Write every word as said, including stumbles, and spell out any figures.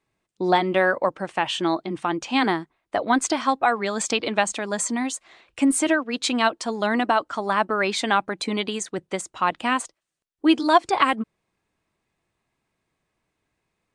lender or professional in Fontana that wants to help our real estate investor listeners, consider reaching out to learn about collaboration opportunities with this podcast. We'd love to add